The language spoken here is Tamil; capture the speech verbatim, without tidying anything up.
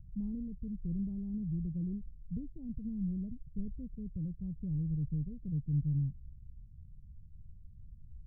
மாநிலத்தின் பெரும்பாலான வீடுகளில் டிஷ் ஆண்டனா மூலம் செயற்கைக்கோள் தொலைக்காட்சி அலைவரிசைகள் கிடைக்கின்றன.